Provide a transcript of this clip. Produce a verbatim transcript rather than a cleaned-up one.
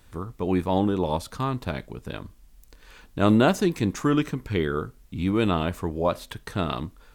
but we've only lost contact with them. Now, nothing can truly compare, you and I, for what's to come,